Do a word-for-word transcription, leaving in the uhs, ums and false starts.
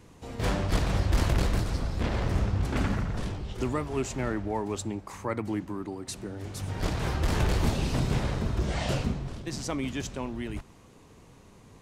The Revolutionary War was an incredibly brutal experience. This is something you just don't really